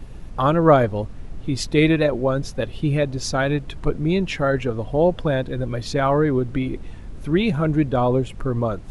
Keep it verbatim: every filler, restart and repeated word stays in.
On arrival, he stated at once that he had decided to put me in charge of the whole plant and that my salary would be three hundred dollars per month.